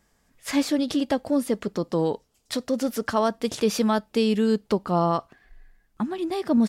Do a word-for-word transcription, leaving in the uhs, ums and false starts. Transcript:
最初に聞いたコンセプトとちょっとずつ変わってきてしまっているとか、あんまりないかも